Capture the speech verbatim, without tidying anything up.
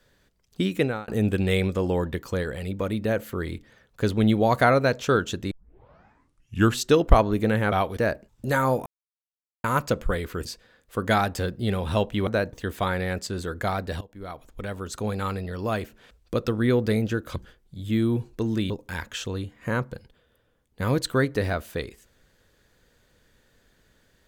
He cannot, in the name of the Lord, declare anybody debt-free, because when you walk out of that church at the you're still probably going to have out with debt. Now, not to pray for for God to, you know, help you out with your finances, or God to help you out with whatever's going on in your life, but the real danger comes, you believe will actually happen. Now, it's great to have faith.